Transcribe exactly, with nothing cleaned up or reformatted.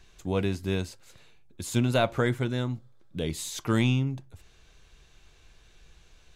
What is this? As soon as I pray for them, they screamed.